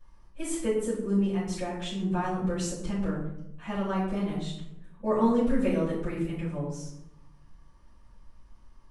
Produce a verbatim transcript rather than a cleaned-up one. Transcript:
His fits of gloomy abstraction and violent bursts of temper had alike vanished, or only prevailed at brief intervals.